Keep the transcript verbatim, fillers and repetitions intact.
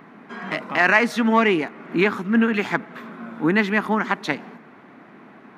رئيس جمهورية ياخذ منه اللي يحب وينجم يخونه حتى شيء.